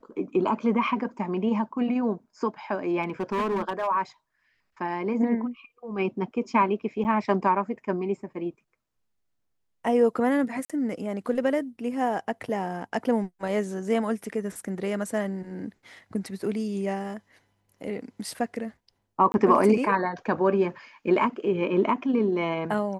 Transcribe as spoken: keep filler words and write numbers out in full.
الأكل ده حاجة بتعمليها كل يوم صبح، يعني فطار وغدا وعشا، فلازم يكون امم حلو وما يتنكدش عليكي فيها عشان تعرفي تكملي سفريتك. ايوه، كمان انا بحس ان يعني كل بلد ليها اكله اكله مميزه، زي ما قلت كده اسكندريه مثلا. كنت بتقولي آه، مش فاكره. اه كنت قلتي بقولك ايه؟ على الكابوريا. الأك... الأكل ال- اه